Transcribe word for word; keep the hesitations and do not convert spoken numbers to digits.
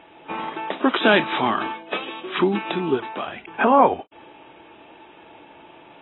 Brookside Farm, food to live by. Hello.